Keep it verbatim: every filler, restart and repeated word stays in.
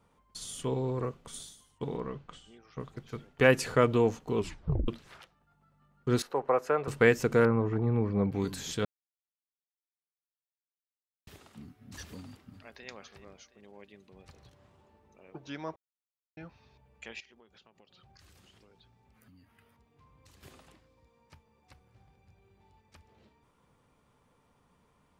сорок, сорок, сорок. Это пять ходов, господи. Уже сто процентов появится, когда уже не нужно будет. Все. Это не важно, главное, чтобы у него один был этот. Дима. Короче, любой космопорт строит.